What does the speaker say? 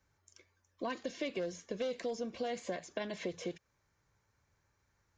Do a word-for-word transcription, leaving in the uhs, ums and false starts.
Like the figures, the vehicles and playsets benefited